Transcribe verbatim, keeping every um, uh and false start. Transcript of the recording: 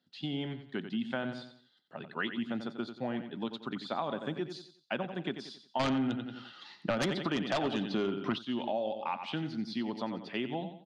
team, good defense, probably great defense at this point. It looks pretty solid. I think it's, I don't think it's un, no, I think it's pretty intelligent to pursue all options and see what's on the table.